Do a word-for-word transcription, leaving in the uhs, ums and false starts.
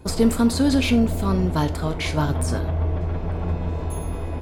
Aus dem Französischen von Waltraud Schwarze.